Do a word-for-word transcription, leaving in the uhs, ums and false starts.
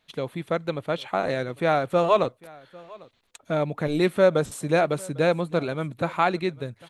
مش لو في فرده ما فيهاش حق، يعني لو فيها فيها غلط آه، مكلفه، بس لا، بس ده مصدر الامان بتاعها عالي جدا.